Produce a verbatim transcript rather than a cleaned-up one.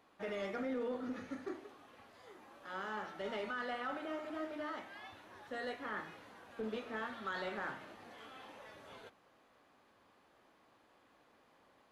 เป็นยังไงก็ไม่รู้อ่าไหนๆมาแล้วไม่ได้ไม่ได้ไม่ได้เชิญเลยค่ะคุณบิ๊กคะมาเลยค่ะ